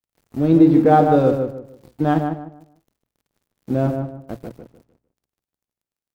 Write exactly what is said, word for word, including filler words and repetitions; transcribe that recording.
Wayne, did you grab the snack? No? Okay.